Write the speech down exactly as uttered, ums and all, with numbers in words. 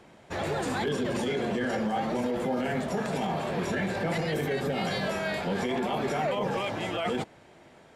Visit David Darren Rock one oh four point nine Sports Lounge for drinks, company, and a good time. Located on the dock.